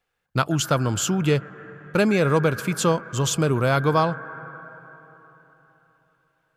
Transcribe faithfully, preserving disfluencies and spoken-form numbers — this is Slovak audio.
Na ústavnom súde premiér Robert Fico zo Smeru reagoval: